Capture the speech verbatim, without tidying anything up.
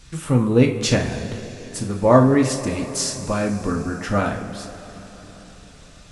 From Lake Chad to the Barbary States by Berber tribes.